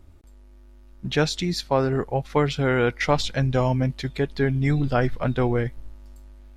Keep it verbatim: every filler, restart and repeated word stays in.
Justy's father offers her a trust endowment to get their new life underway.